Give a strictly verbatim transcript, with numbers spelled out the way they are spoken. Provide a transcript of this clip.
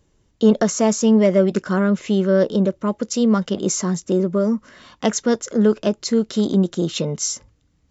In assessing whether the current fever in the property market is sustainable experts look at two key indications